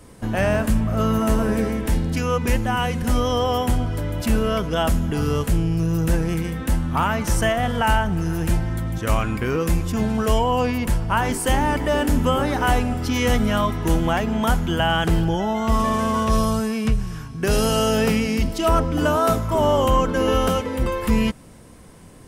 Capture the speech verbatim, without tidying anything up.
Em ơi, chưa biết ai thương, chưa gặp được người, ai sẽ là người tròn đường chung lối, ai sẽ đến với anh chia nhau cùng ánh mắt làn môi. Đời chót lỡ cô đơn